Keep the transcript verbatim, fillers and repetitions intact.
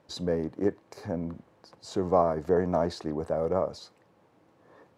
is made, it can survive very nicely without us.